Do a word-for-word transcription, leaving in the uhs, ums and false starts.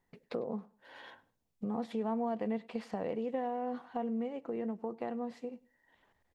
Esto, no, si vamos a tener que saber ir a- al médico, yo no puedo quedarme así.